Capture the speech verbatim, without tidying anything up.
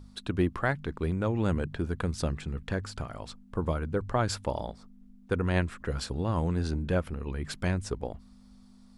to be practically no limit to the consumption of textiles, provided their price falls. The demand for dress alone is indefinitely expansible.